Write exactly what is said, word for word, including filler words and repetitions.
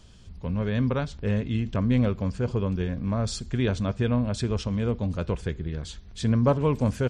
con nueve hembras, eh, y también el concejo donde más crías nacieron ha sido Somiedo con catorce crías. Sin embargo, el concejo